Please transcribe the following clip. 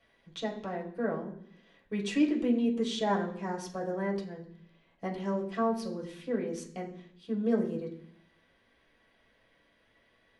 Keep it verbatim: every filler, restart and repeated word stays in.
checked by a girl, retreated beneath the shadow cast by the lantern, and held counsel with furious and humiliated